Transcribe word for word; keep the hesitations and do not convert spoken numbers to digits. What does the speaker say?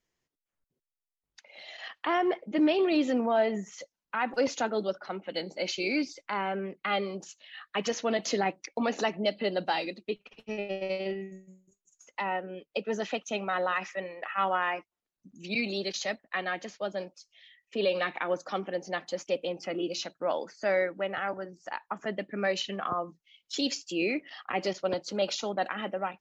Um, the main reason was I've always struggled with confidence issues, um, and I just wanted to like almost like nip it in the bud, because um, it was affecting my life and how I view leadership, and I just wasn't feeling like I was confident enough to step into a leadership role. So when I was offered the promotion of chief stew, I just wanted to make sure that I had the right